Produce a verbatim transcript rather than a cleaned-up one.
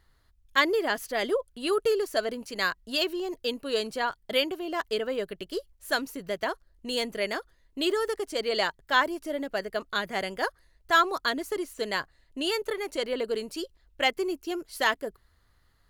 అన్ని రాష్ట్రాలు యుటిలు సవరించిన ఏవియన్ ఇన్ఫూయెంజా రెండువేల ఇరవైఒకటికి సంసిద్ధత, నియంత్రణ, నిరోధక చర్యల కార్యాచరణ పథకం ఆధారంగా తాము అనుసరిస్తున్న నియంత్రణ చర్యల గురించి ప్రాతినిధ్యం శాఖకు